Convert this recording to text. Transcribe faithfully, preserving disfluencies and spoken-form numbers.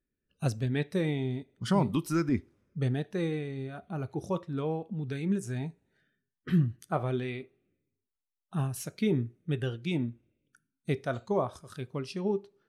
אז באמת... משמעות, דו צדדי. באמת הלקוחות לא מודעים לזה, אבל העסקים מדרגים את הלקוח אחרי כל שירות,